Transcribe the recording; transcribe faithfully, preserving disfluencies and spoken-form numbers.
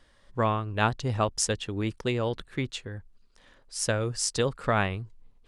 wrong not to help such a weakly old creature. So, still crying,